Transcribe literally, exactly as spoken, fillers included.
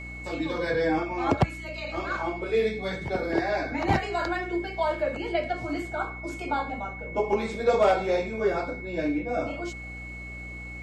तभी तो कह रहे हैं हम हाँ, तो इसलिए कह रहे हैं हम हम्बली रिक्वेस्ट कर रहे हैं। मैंने अभी वन वन टू पे कॉल कर दिया, लेट द पुलिस का, उसके बाद मैं बात करूँ। तो पुलिस भी तो बाहर ही आएगी, वो यहाँ तक नहीं आएगी ना।